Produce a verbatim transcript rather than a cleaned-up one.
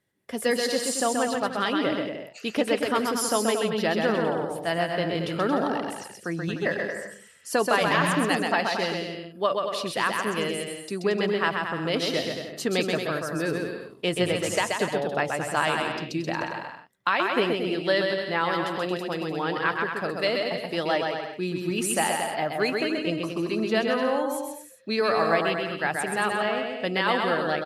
Because there's, there's just, just so, so much behind, behind it. it. Because, because it comes with so many gender roles that have been internalized for years. So, so by, by asking, asking that question, question what, what she's asking is, do women have permission to make the first move? Is it acceptable by society to do that? I think we live now in twenty twenty-one after COVID. I feel like we reset everything, including gender roles. We were already progressing that way, but now we're like